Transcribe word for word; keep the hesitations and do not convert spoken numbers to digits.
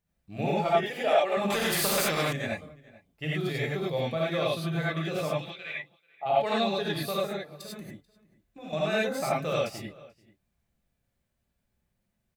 ମୁଁ ଭାବିଥିଲି ଆପଣ ମୋତେ ବିଶ୍ୱାସ କରନ୍ତି ନାହିଁ, କିନ୍ତୁ ଯେହେତୁ କମ୍ପାନୀର ଅସୁବିଧାଗୁଡ଼ିକ ସମ୍ପର୍କରେ ଆପଣ ମୋତେ ବିଶ୍ୱାସ କରିଛନ୍ତି, ମୋ ମନ ଏବେ ଶାନ୍ତ ଅଛି।